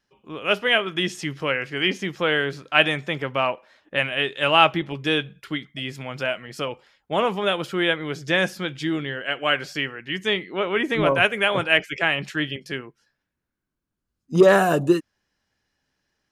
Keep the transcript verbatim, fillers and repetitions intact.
let's bring up these two players, because these two players I didn't think about, and it, a lot of people did tweet these ones at me. So one of them that was tweeted at me was Dennis Smith Junior at wide receiver. Do you think? What, what do you think well, about that? I think that one's actually kind of intriguing too. Yeah, the,